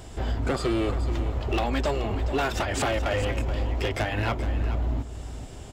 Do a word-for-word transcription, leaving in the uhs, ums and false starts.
ก็คือเราไม่ต้องลากสายไฟไปไกลๆนะครับ